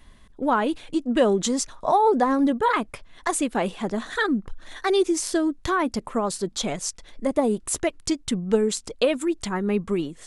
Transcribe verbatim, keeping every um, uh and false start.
Why, it bulges all down the back, as if I had a hump, and it is so tight across the chest that I expect it to burst every time I breathe.